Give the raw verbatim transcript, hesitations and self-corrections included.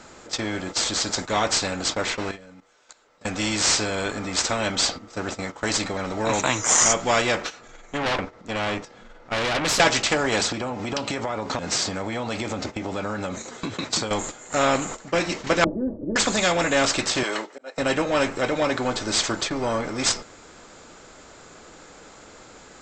It's just it's a godsend, especially in in these uh, in these times with everything crazy going on in the world. Oh, thanks. Uh, well, yeah, you're welcome. You know, I, I, I'm a Sagittarius. We don't we don't give idle comments. You know, we only give them to people that earn them. So, um, but but now here's something I wanted to ask you too, and I don't want to I don't want to go into this for too long. At least